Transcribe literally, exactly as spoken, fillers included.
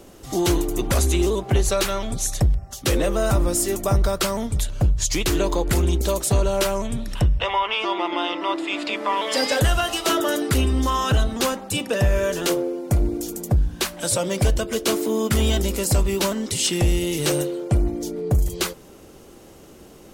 Ooh, because the whole place announced. They never have a safe bank account. Street lock up, only talks all around. The money on my mind, not fifty pounds. Judge, I never give a man thing more than what he burn. That's why me get a plate of food, me and niggas that we want to share.